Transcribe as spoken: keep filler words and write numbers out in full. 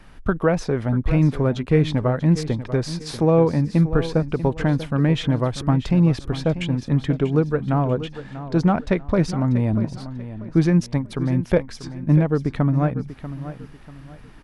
progressive and painful education of our instinct, this slow and imperceptible transformation of our spontaneous perceptions into deliberate knowledge, does not take place among the animals, whose instincts remain fixed and never become enlightened.